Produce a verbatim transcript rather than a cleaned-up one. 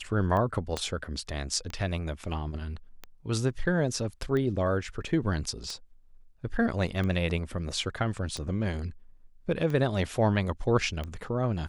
remarkable circumstance attending the phenomenon was the appearance of three large protuberances, apparently emanating from the circumference of the moon, but evidently forming a portion of the corona.